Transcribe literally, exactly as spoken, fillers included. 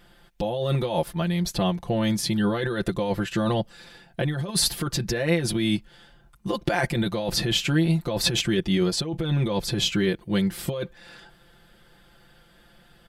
Ball and Golf. My name's Tom Coyne, senior writer at the Golfers Journal, and your host for today as we look back into golf's history, golf's history at the U S Open, golf's history at Winged Foot.